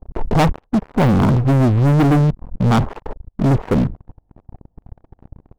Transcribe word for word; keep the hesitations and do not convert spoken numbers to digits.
That's the someone who you really must listen.